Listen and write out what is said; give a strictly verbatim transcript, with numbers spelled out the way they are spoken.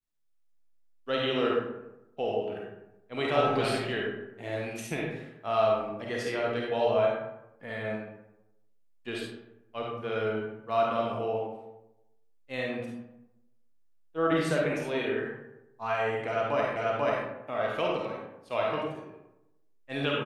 regular pole opener, and we thought it was secure. And um, I guess he got a big walleye and just plugged the rod down the hole. And thirty seconds later, I got a bite, got a bite, or I felt the bite, so I hooked it. Ended up